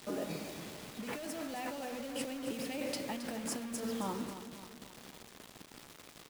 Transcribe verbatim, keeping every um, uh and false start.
because of lack of evidence showing effect and concerns of harm.